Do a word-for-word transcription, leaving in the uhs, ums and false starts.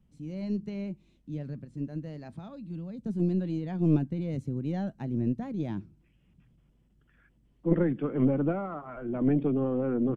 presidente y el representante de la FAO, y que Uruguay está asumiendo liderazgo en materia de seguridad alimentaria. Correcto. En verdad, lamento no haber, no